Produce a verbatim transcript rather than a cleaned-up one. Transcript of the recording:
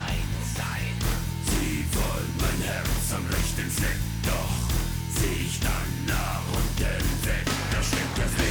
sein. Sie wollen mein Herz am rechten Fleck, doch zieh ich dann nach unten weg. Da steckt das